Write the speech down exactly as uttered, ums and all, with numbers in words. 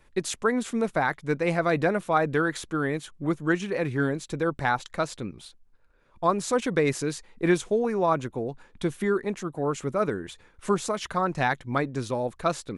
It springs from the fact that they have identified their experience with rigid adherence to their past customs. On such a basis, it is wholly logical to fear intercourse with others, for such contact might dissolve custom.